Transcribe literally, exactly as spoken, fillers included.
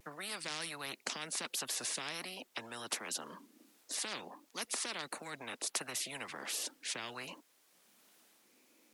to reevaluate concepts of society and militarism. So, let's set our coordinates to this universe, shall we?